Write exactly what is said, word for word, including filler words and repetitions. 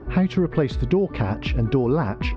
How to replace the door catch and door latch